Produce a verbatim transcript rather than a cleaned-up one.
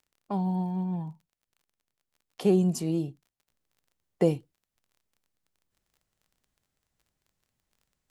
어, 개인주의. 네.